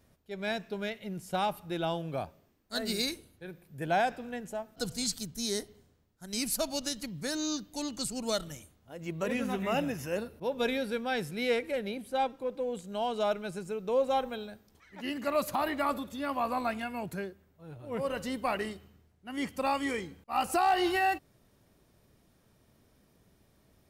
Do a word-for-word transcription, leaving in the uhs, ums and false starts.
कि मैं तुम्हें इंसाफ दिलाऊंगा। हाँ जी, फिर दिलाया तुमने इंसाफ? तफ्तीश की है, हनीफ साहब वो बिल्कुल कसूरवार नहीं। हाँ जी, बरी ज़िम्मा नहीं सर, वो बरी ज़िम्मा इसलिए है कि हनीफ साहब को तो उस नौ हजार में से सिर्फ दो हजार मिलने। यकीन करो सारी रात उच्चियां आवाज़ां लाइयां मैं उथे, वो रची पहाड़ी नवी इख्तरा भी हुई। पासा आई है